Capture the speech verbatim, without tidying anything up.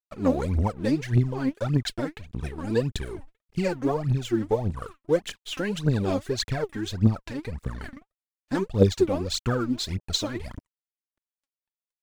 knowing what danger he might unexpectedly run into. He had drawn his revolver, which, strangely enough, his captors had not taken from him, and placed it on the stern seat beside him.